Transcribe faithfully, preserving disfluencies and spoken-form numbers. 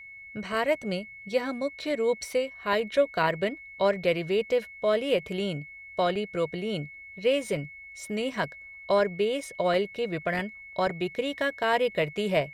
भारत में, यह मुख्य रूप से हाइड्रोकार्बन और डेरिवेटिव पॉलीएथिलीन, पॉलीप्रोपिलीन, रेज़िन, स्नेहक और बेस ऑयल के विपणन और बिक्री का कार्य करती है।